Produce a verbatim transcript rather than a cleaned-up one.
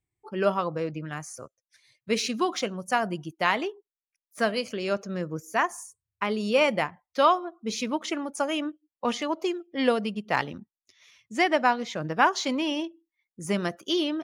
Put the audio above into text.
לא הרבה יודעים לעשות. ושיווק של מוצר דיגיטלי צריך להיות מבוסס על ידע טוב בשיווק של מוצרים או שירותים לא דיגיטליים. זה דבר ראשון. דבר שני, זה מתאים